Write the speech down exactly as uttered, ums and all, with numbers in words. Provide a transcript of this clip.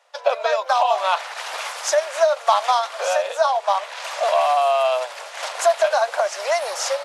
没有空啊，生资很忙啊，生资好忙。哇，这真的很可惜，因为你先。